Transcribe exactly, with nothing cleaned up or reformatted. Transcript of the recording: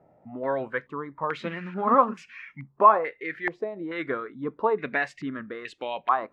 moral victory person in the world. But if you're San Diego, you played the best team in baseball by a